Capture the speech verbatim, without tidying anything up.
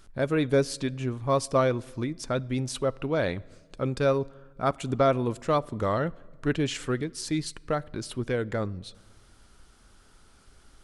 Every vestige of hostile fleets had been swept away, until, after the Battle of Trafalgar, British frigates ceased practice with their guns.